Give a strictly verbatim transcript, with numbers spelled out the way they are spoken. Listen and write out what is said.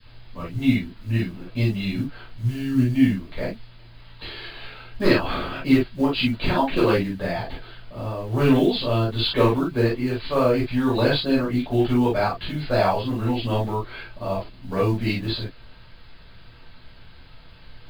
Like new, new, in you, new and new, okay? Now, if once you calculated that, uh, Reynolds uh, discovered that if uh, if you're less than or equal to about two thousand, Reynolds number, uh, rho v, this is